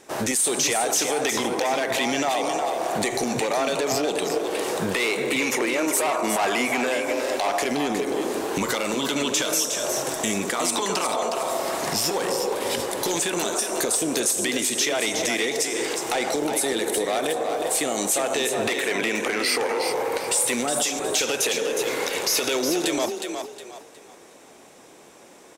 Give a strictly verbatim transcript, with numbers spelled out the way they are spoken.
Disociați-vă de gruparea criminală, de cumpărarea de voturi, de influența malignă a Kremlinului, măcar în ultimul ceas. În caz contrar, voi confirmați că sunteți beneficiarii direcți ai corupției electorale finanțate de Kremlin prin Soros. Stimați cetățeni, se dă ultima